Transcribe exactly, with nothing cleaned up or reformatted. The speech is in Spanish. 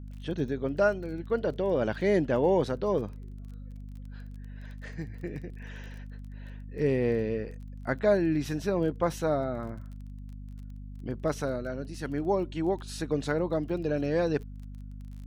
Yo te estoy contando, le cuento a todo, a la gente, a vos, a todos. eh, acá el licenciado me pasa me pasa la noticia. Milwaukee Bucks se consagró campeón de la N B A de,